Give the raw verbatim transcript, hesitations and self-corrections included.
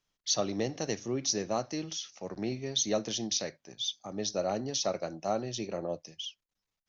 S'alimenta de fruits de dàtils, formigues i altres insectes, a més d'aranyes, sargantanes i granotes.